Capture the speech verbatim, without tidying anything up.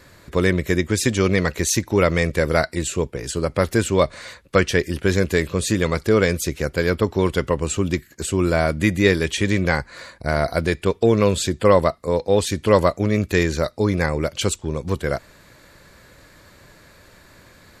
polemiche di questi giorni, ma che sicuramente avrà il suo peso. Da parte sua poi c'è il Presidente del Consiglio Matteo Renzi, che ha tagliato corto e proprio sul di, sulla D D L Cirinnà eh, ha detto o non si trova o, o si trova un'intesa o in aula ciascuno voterà.